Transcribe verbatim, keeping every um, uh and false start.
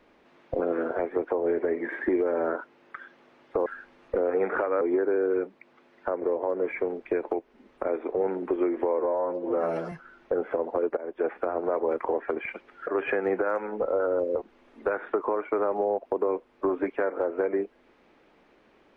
حضرت آقای رئیسی و این خبر همراهانشون که خب از اون بزرگواران و انسان‌های برجسته هم نباید غافل شد. رو شنیدم دست به کار شدم و خدا روزی کرد غزلی